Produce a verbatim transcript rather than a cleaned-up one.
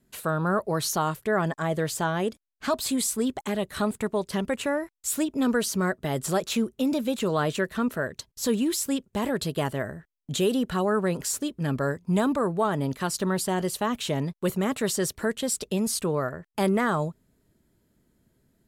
Firmer or softer on either side? Helps you sleep at a comfortable temperature? Sleep Number Smart Beds let you individualize your comfort, so you sleep better together. J D Power ranks Sleep Number number one in customer satisfaction with mattresses purchased in-store. And now,